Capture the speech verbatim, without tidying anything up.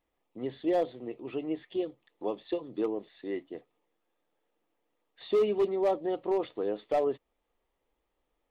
не связанный уже ни с кем во всем белом свете. Все его неладное прошлое осталось